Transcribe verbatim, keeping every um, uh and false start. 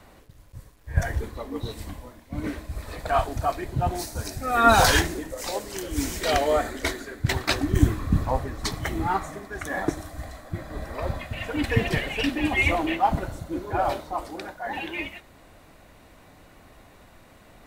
É, aí tu tá botando o cabrito da montanha. Ah, ele, ele come a hora que você põe o milho, talvez e nasce no deserto. Você não tem, você não tem noção, não dá pra te explicar o sabor da carne.